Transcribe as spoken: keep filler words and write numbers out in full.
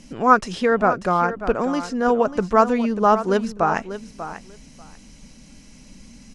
want to hear about God, but only to know what the brother you love lives by.